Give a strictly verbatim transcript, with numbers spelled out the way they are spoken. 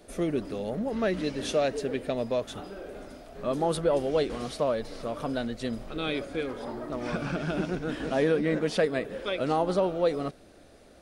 Through the door, what made you decide to become a boxer? Um, I was a bit overweight when I started, so I come down the gym. I know how you feel, so don't worry. No, you're, you're in good shape, mate. Thanks. And I was overweight when I